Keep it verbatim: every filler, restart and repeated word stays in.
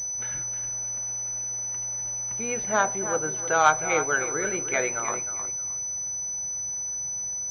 He's happy with his dog. Hey, we're really getting on.